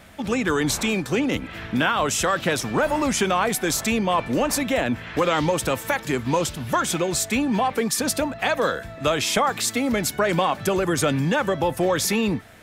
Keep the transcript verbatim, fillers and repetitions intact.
Leader in steam cleaning. Now Shark has revolutionized the steam mop once again with our most effective, most versatile steam mopping system ever. The Shark Steam and Spray Mop delivers a never-before-seen